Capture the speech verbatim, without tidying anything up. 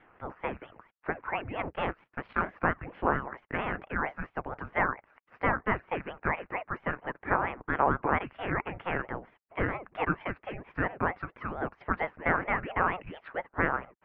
full savings. From premium gifts to show-stopping flowers and irresistible desserts. Start by saving thirty-three percent with Prime Little Body Care and candles. And get a fifteen cent bunch of tulips for just nine ninety-nine each with Prime.